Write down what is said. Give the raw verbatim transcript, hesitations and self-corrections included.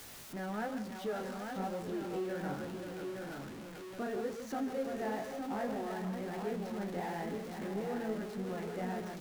Now I was just probably eight or nine, but it was something that I won and I gave it to my dad, and we went over to my dad's